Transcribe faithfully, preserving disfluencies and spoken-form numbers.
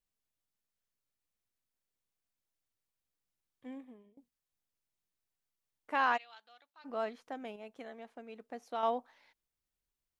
Uhum. Cara, eu adoro pagode também. Aqui na minha família, o pessoal